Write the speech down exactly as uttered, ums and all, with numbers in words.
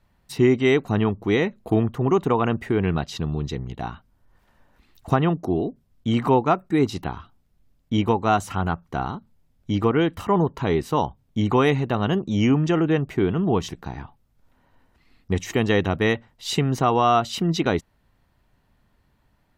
세 개의 관용구에 공통으로 들어가는 표현을 맞히는 문제입니다. 관용구, 이거가 꾀지다, 이거가 사납다, 이거를 털어놓다에서 이거에 해당하는 이음절로 된 표현은 무엇일까요? 네, 출연자의 답에 심사와 심지가 있습니다.